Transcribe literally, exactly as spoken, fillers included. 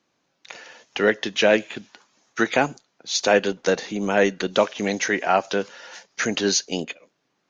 Director Jacob Bricker stated that he made the documentary after Printers Incorporated.